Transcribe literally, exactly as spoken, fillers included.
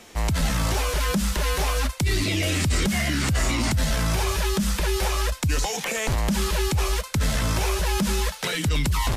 Okay. Play them.